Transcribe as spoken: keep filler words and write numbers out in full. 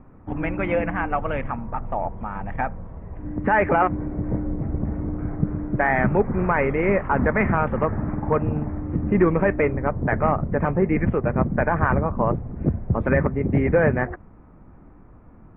คอมเมนต์ก็เยอะนะฮะเราก็เลยทำบัคต่อออกมานะครับใช่ครับแต่มุกใหม่นี้อาจจะไม่ฮาสำหรับคนที่ดูไม่ค่อยเป็นนะครับแต่ก็จะทำให้ดีที่สุดนะครับแต่ถ้าฮาแล้วก็ขอขอแสดงความยินดีด้วยนะ